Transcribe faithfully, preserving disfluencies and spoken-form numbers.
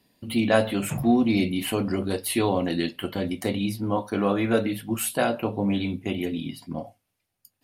tutti i lati oscuri e di soggiogazione del totalitarismo che lo aveva disgustato come l'imperialismo.